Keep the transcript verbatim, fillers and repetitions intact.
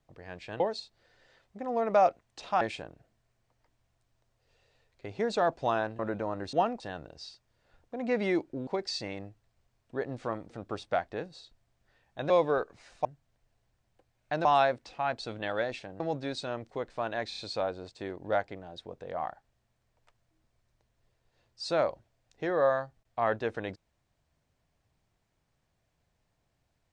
comprehension course, we're going to learn about time. Okay, here's our plan in order to understand this. I'm going to give you a quick scene written from, from perspectives, and then over five, and then five types of narration, and we'll do some quick fun exercises to recognize what they are. So, here are our different examples.